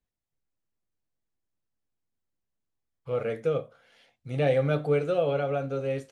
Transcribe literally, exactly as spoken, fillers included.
Correcto. Mira, yo me acuerdo, ahora hablando de esto.